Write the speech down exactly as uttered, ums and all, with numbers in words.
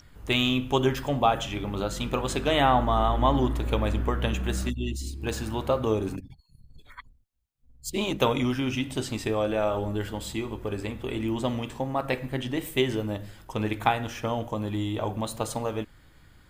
tem poder de combate, digamos assim, pra você ganhar uma, uma luta, que é o mais importante pra esses, pra esses lutadores, né? Sim, então, e o jiu-jitsu, assim, você olha o Anderson Silva, por exemplo, ele usa muito como uma técnica de defesa, né? Quando ele cai no chão, quando ele, alguma situação leva ele